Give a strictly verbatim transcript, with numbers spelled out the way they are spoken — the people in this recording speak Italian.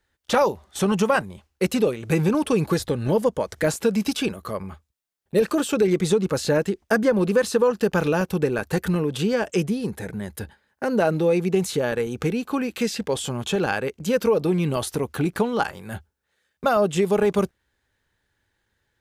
Ciao, sono Giovanni e ti do il benvenuto in questo nuovo podcast di Ticinocom. Nel corso degli episodi passati abbiamo diverse volte parlato della tecnologia e di Internet, andando a evidenziare i pericoli che si possono celare dietro ad ogni nostro click online. Ma oggi vorrei portare